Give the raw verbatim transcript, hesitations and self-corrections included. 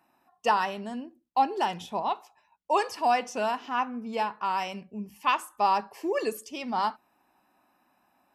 deinen Online-Shop. Und heute haben wir ein unfassbar cooles Thema.